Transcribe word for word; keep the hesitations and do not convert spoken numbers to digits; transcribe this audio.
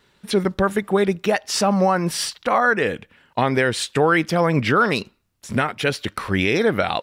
They're the perfect way to get someone started on their storytelling journey. It's not just a creative outlet.